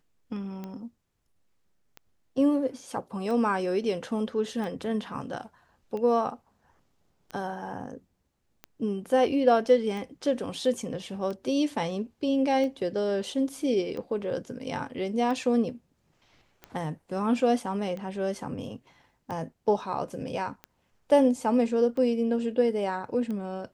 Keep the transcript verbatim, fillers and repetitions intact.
嗯，因为小朋友嘛，有一点冲突是很正常的。不过，呃，嗯，在遇到这件这种事情的时候，第一反应不应该觉得生气或者怎么样。人家说你，嗯、比方说小美，她说小明，呃，不好怎么样，但小美说的不一定都是对的呀。为什么